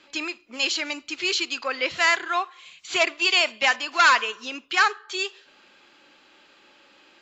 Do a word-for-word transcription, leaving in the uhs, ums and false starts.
nei cementifici di Colleferro servirebbe adeguare gli impianti